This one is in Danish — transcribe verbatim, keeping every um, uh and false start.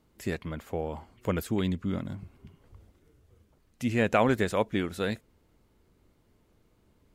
til at man får, får natur ind i byerne. De her dagligdags oplevelser, ikke?